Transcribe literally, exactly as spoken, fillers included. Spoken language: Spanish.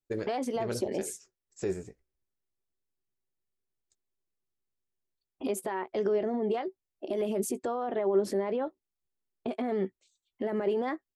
Dime, Voy a decir las dime las opciones. opciones. Sí, sí, sí. Está el gobierno mundial, el ejército revolucionario, la marina